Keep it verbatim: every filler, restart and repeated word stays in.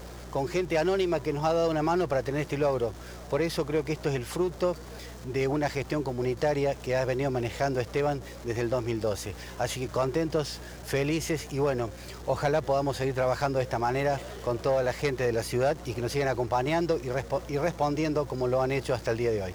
con gente anónima que nos ha dado una mano para tener este logro. Por eso creo que esto es el fruto de una gestión comunitaria que ha venido manejando Esteban desde el dos mil doce. Así que contentos, felices y bueno, ojalá podamos seguir trabajando de esta manera con toda la gente de la ciudad y que nos sigan acompañando y, resp- y respondiendo como lo han hecho hasta el día de hoy.